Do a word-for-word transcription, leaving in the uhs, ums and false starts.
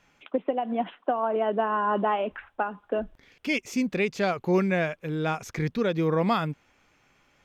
Questa è la mia storia da, da expat. Che si intreccia con la scrittura di un romanzo.